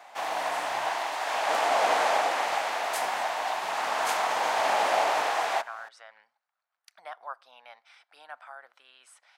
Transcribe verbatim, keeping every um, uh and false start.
and networking and being a part of these